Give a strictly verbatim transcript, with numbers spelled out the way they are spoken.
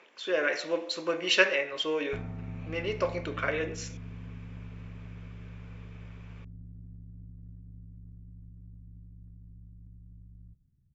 So yeah, like super, supervision, and also you mainly talking to clients.